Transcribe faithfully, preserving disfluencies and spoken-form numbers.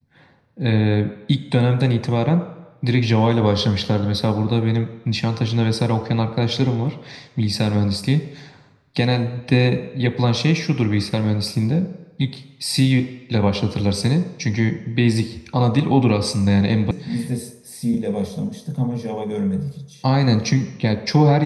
Ee, ilk dönemden itibaren direkt Java ile başlamışlardı. Mesela burada benim Nişantaşı'nda vesaire okuyan arkadaşlarım var, bilgisayar mühendisliği. Genelde yapılan şey şudur bilgisayar mühendisliğinde. İlk C ile başlatırlar seni. Çünkü basic ana dil odur aslında, yani en basit. Biz de C ile başlamıştık ama Java görmedik hiç. Aynen, çünkü yani çoğu her